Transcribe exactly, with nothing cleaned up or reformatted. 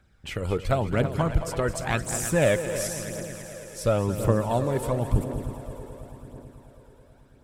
Your hotel. Red carpet starts at six. So for all my fellow